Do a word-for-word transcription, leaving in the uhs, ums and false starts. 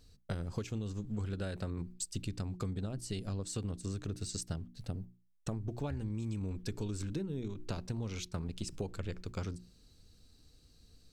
Хоч воно виглядає там стільки там комбінацій, але все одно це закрита система. Ти там, там буквально мінімум, ти коли з людиною, та, ти можеш там якийсь покер, як то кажуть,